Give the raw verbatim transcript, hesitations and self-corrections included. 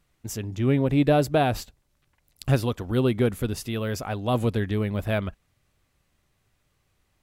and doing what he does best has looked really good for the Steelers. I love what they're doing with him.